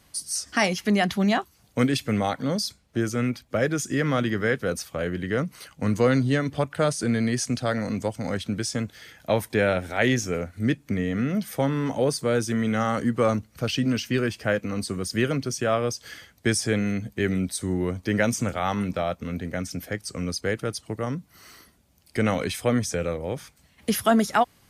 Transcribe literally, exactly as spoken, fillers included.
Hi, ich bin die Antonia. Und ich bin Magnus. Wir sind beides ehemalige Weltwärtsfreiwillige und wollen hier im Podcast in den nächsten Tagen und Wochen euch ein bisschen auf der Reise mitnehmen. Vom Auswahlseminar über verschiedene Schwierigkeiten und sowas während des Jahres bis hin eben zu den ganzen Rahmendaten und den ganzen Facts um das Weltwärtsprogramm. Genau, ich freue mich sehr darauf. Ich freue mich auch.